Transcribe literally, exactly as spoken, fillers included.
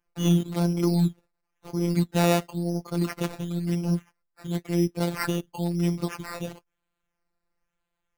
El manual fue invitada como vocalista femenina y acreditarse como miembro oficial.